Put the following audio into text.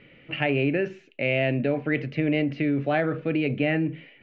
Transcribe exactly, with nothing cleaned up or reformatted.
hiatus, and don't forget to tune in to Flyover Footy again